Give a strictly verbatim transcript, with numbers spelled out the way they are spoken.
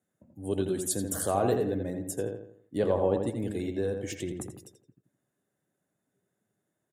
wurde durch zentrale Elemente ihrer heutigen Rede bestätigt.